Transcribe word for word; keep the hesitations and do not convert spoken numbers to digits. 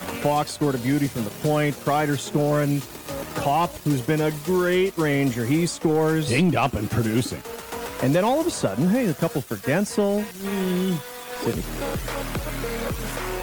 Fox scored a beauty from the point. Kreider scoring. Kopp, who's been a great Ranger, he scores. Dinged up and producing. And then all of a sudden, hey, a couple for Gensel. Mm. City.